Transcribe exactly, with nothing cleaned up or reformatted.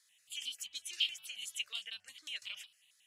пятидесяти пяти — шестидесяти квадратных метров.